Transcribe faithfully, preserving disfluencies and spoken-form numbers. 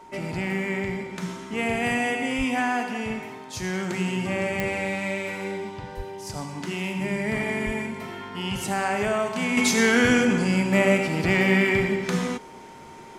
그를 예비하기 주위에 섬기는 이 사역이 주님의 길을